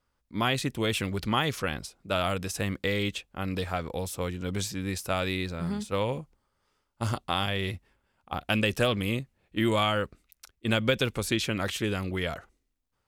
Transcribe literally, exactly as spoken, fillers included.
my situation with my friends that are the same age and they have also university studies and mm-hmm. so I uh, and they tell me you are in a better position actually than we are.